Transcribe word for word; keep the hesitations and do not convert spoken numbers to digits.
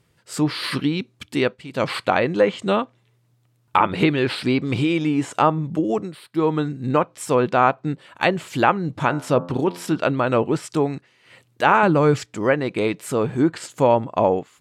So schrieb der Peter Steinlechner: Am Himmel schweben Helis, am Boden stürmen Notz-Soldaten, ein Flammenpanzer brutzelt an meiner Rüstung, da läuft Renegade zur Höchstform auf.